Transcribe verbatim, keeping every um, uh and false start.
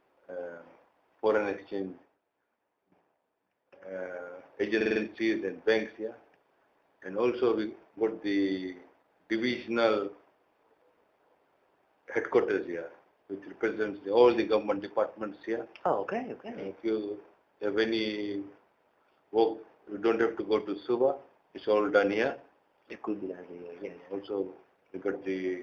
uh, foreign exchange uh, agencies and banks here. And also we got the divisional headquarters here, which represents the, all the government departments here. Oh, okay, okay. And if you have any work, you don't have to go to Suva. It's all done here. It could be done here, yes. Also, we got the